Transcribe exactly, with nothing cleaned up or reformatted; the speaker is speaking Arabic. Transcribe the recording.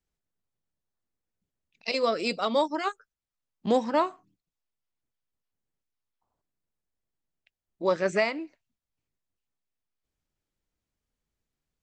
ايوه يبقى مهرة. مهرة وغزال